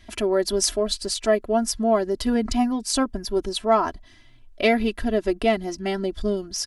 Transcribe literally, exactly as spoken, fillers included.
Afterwards was forced to strike once more the two entangled serpents with his rod, ere he could have again his manly plumes.